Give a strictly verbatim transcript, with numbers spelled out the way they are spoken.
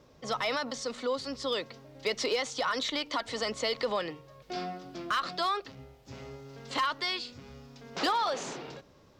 Also einmal bis zum Floß und zurück. Wer zuerst hier anschlägt, hat für sein Zelt gewonnen. Achtung! Fertig! Los!